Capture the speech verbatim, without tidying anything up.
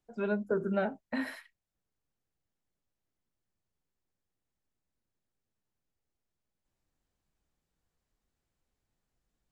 bunun tadına.